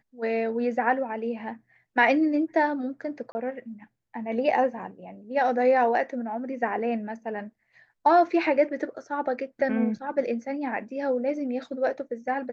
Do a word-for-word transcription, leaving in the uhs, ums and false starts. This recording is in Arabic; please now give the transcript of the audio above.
و ويزعلوا عليها، مع إن أنت ممكن تقرر إن أنا ليه أزعل، يعني ليه أضيّع وقت من عمري زعلان مثلًا. آه، في حاجات بتبقى صعبة جدًا إمم. وصعب الإنسان يعدّيها ولازم ياخد وقته في الزعل، بس